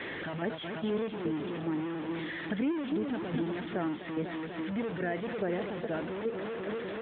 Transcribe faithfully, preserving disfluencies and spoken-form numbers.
копать и русскими Германии. Время ждут нападения Франции. В Белграде говорят о заговоре